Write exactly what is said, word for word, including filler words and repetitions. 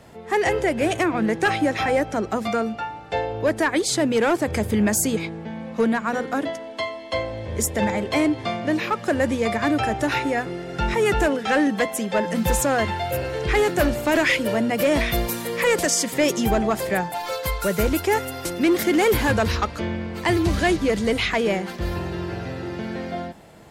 هل أنت جائع لتحيا الحياة الأفضل وتعيش ميراثك في المسيح هنا على الأرض؟ استمع الآن للحق الذي يجعلك تحيا حياة الغلبة والانتصار، حياة الفرح والنجاح، حياة الشفاء والوفرة، وذلك من خلال هذا الحق المغير للحياة.